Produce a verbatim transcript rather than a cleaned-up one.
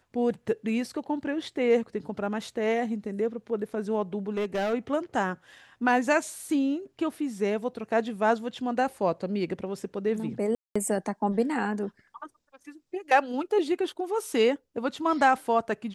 Por t- isso que eu comprei o esterco, tem que comprar mais terra, entendeu? Para poder fazer um adubo legal e plantar. Mas assim que eu fizer, vou trocar de vaso, vou te mandar a foto, amiga, para você poder Não, vir. beleza, tá combinado. Nossa, eu preciso pegar muitas dicas com você. Eu vou te mandar a foto aqui